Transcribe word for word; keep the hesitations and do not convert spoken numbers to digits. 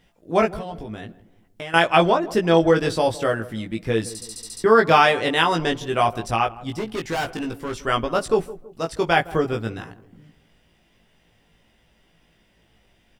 What a compliment. And I, I wanted to know where this all started for you, because you're a guy, and Alan mentioned it off the top, you did get drafted in the first round, but let's go let's go back further than that.